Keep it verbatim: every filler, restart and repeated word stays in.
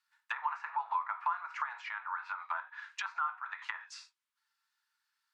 They want to say, well, look, I'm fine with transgenderism, but just not for the kids.